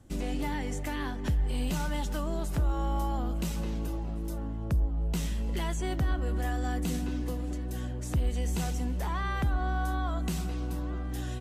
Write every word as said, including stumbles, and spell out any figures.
Я искал ее между строк, для себя выбрал один путь среди сотен дорог.